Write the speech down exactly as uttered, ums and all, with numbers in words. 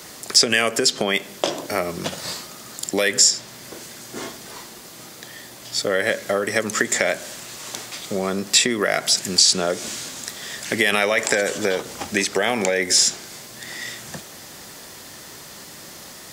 So now at this point, um, legs. So I, I already have them pre-cut. One, two wraps in snug. Again, I like the, the these brown legs.